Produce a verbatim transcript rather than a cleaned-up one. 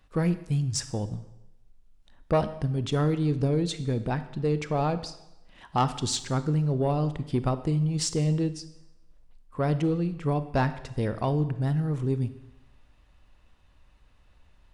great things for them. But the majority of those who go back to their tribes, after struggling a while to keep up their new standards, gradually drop back to their old manner of living.